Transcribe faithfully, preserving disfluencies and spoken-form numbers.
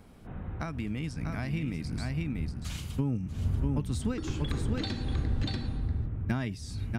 That'd be amazing. That'd I be hate amazing. mazes. I hate mazes. Boom. Boom. Oh, it's a switch. Oh, it's a switch. Nice.